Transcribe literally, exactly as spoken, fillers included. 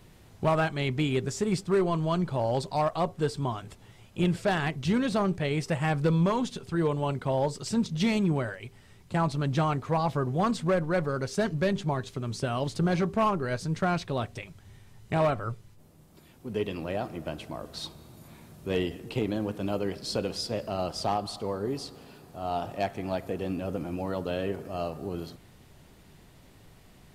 While that may be, the city's three one one calls are up this month. In fact, June is on pace to have the most three one one calls since January. Councilman John Crawford wants Red River to set benchmarks for themselves to measure progress in trash collecting. However, they didn't lay out any benchmarks. They came in with another set of uh, sob stories, uh, acting like they didn't know that Memorial Day uh, was